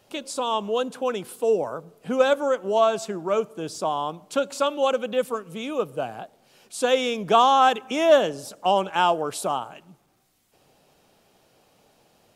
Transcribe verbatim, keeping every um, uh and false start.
Look at Psalm one twenty-four. Whoever it was who wrote this psalm took somewhat of a different view of that, saying God is on our side.